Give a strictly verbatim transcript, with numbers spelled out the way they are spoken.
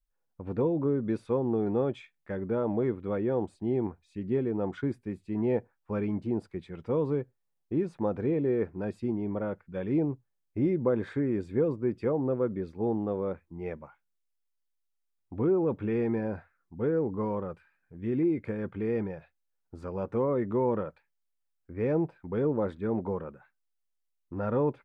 В долгую бессонную ночь, когда мы вдвоем с ним сидели на мшистой стене флорентинской чертозы и смотрели на синий мрак долин и большие звезды темного безлунного неба. Было племя, был город, великое племя, золотой город. Вент был вождем города. Народ